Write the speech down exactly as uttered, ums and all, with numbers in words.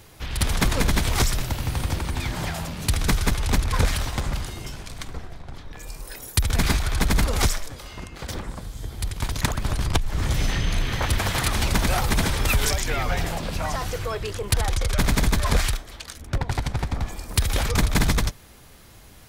Deploy beacon planted.